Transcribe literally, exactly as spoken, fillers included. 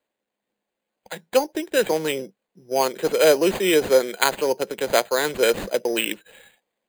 I don't think there's only one, because uh, Lucy is an Australopithecus afarensis, I believe.